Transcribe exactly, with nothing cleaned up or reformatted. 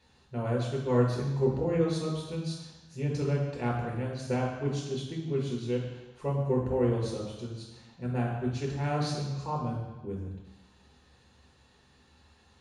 Now, as regards incorporeal substance, the intellect apprehends that which distinguishes it from corporeal substance, and that which it has in common with it.